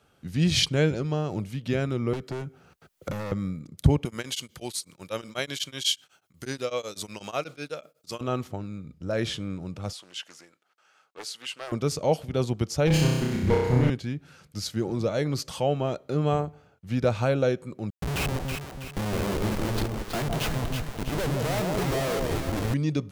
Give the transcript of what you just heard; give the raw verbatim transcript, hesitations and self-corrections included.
wie schnell immer und wie gerne Leute ähm, tote Menschen posten. Und damit meine ich nicht Bilder, so normale Bilder, sondern von Leichen und hast du nicht gesehen. Weißt du, wie ich meine? Und das ist auch wieder so bezeichnend für die Community, dass wir unser eigenes Trauma immer wieder highlighten und we need a